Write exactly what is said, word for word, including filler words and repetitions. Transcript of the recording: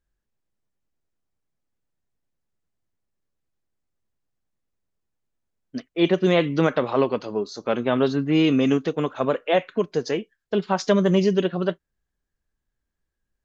না, এটা তুমি একদম একটা ভালো কথা বলছো, কারণ কি আমরা যদি মেনুতে কোনো খাবার অ্যাড করতে চাই, তাহলে ফার্স্ট আমাদের নিজেদের খাবার